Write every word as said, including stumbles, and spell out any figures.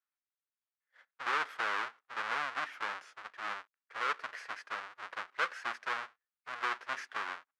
Therefore, the main difference between chaotic system and complex system is their tree story.